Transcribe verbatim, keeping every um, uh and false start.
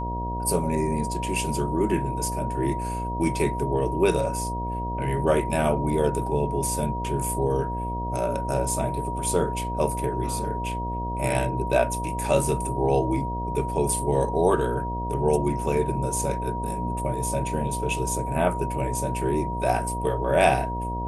So many of the institutions are rooted in this country. We take the world with us. I mean, right now, we are the global center for uh, uh, scientific research, healthcare research. And that's because of the role we, the post-war order, the role we played in the, in the twentieth century, and especially the second half of the twentieth century. That's where we're at.